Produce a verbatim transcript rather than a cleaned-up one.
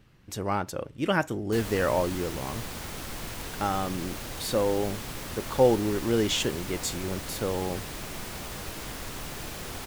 Toronto. You don't have to live there all year long. Um, so the cold really shouldn't get to you until